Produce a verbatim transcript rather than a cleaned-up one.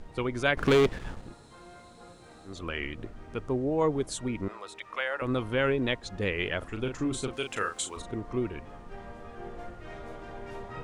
So exactly laid that the war with Sweden was declared on the very next day after the Truce of the Turks was concluded.